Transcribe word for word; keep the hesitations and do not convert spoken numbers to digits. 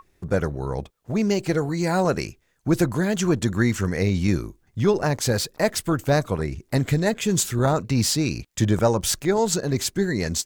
A better world, we make it a reality. With a graduate degree from A U, you'll access expert faculty and connections throughout D C to develop skills and experience